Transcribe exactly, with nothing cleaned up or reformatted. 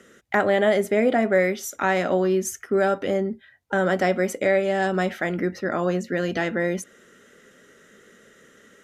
Atlanta is very diverse. I always grew up in um, a diverse area. My friend groups were always really diverse.